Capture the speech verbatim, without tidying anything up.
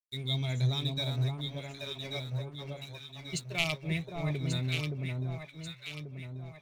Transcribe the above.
हमारा ढलानी तरह इस तरह आपने पॉइंट बनाना है।